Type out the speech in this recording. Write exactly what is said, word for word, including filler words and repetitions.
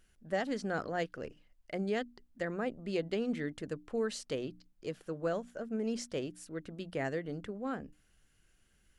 That is not likely, and yet there might be a danger to the poor state if the wealth of many states were to be gathered into one.